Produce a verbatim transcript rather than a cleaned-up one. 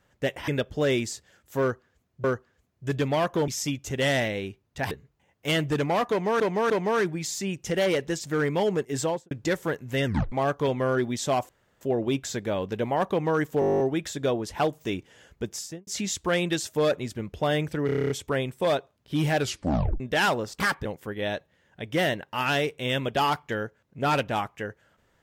that have into place for, for the DeMarco we see today to happen. And the DeMarco Murray, DeMarco Murray we see today at this very moment is also different than the DeMarco Murray we saw four weeks ago. The DeMarco Murray four weeks ago was healthy, but since he sprained his foot and he's been playing through a sprained foot, he had a sprain in Dallas. Don't forget, again, I am a doctor, not a doctor.